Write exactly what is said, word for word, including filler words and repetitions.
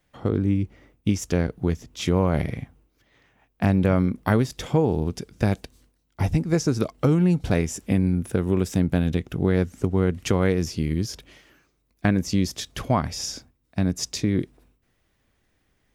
Holy Easter with joy. And um, I was told that I think this is the only place in the Rule of Saint Benedict where the word joy is used, and it's used twice, and it's to